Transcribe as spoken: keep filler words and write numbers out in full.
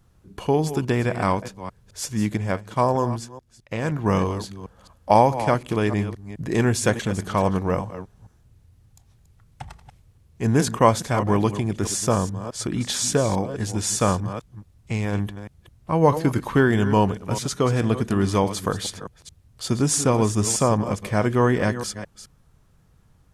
pulls the data out so that you can have columns and rows all calculating the intersection of the column and row. In this crosstab, we're looking at the sum, so each cell is the sum, and I'll walk through the query in a moment. Let's just go ahead and look at the results first. So this cell is the sum of category X